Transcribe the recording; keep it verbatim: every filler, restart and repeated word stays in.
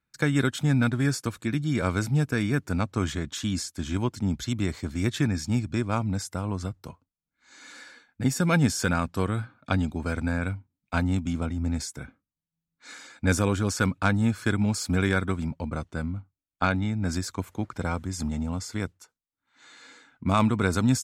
Získají ročně na dvě stovky lidí a vezměte jet na to, že číst životní příběh většiny z nich by vám nestálo za to. Nejsem ani senátor, ani guvernér, ani bývalý ministr. Nezaložil jsem ani firmu s miliardovým obratem, ani neziskovku, která by změnila svět. Mám dobré zaměstnání,